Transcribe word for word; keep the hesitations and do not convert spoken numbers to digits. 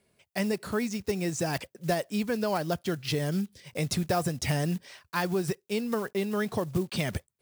And the crazy thing is, Zach, that even though I left your gym in two thousand ten, I was in, Mar- in Marine Corps boot camp